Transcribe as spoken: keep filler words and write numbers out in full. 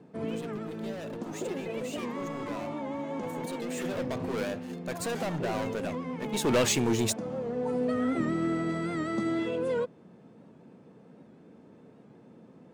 Protože pokud je opuštěný plošník už dál a furt se to všude opakuje, tak co je tam dál teda? Jaký jsou další možný?